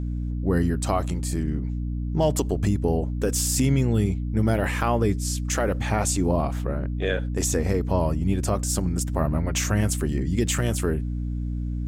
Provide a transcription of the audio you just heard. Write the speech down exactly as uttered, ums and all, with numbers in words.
where you're talking to multiple people that seemingly, no matter how they try to pass you off, right? Yeah. They say, hey, Paul, you need to talk to someone in this department. I'm going to transfer you. You get transferred.